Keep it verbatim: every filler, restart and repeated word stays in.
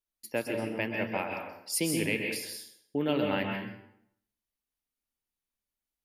hi van prendre part cinc grecs, un alemany,